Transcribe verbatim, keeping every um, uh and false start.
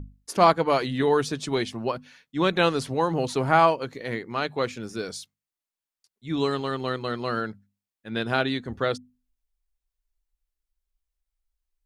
let's talk about your situation. What you went down this wormhole. So how, okay, my question is this. You learn, learn, learn, learn, learn. And then how do you compress